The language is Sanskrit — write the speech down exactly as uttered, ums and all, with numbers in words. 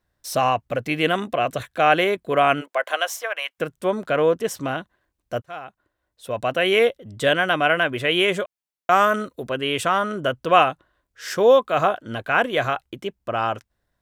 सा प्रतिदिनं प्रातःकाले कुरान् पठनस्य नेतृत्वं करोति स्म तथा स्वपतये जननमरणविषयेषु अमूल्यान् उपदेशान् दत्त्वा शोकः न कार्यः इति प्रार्थयति।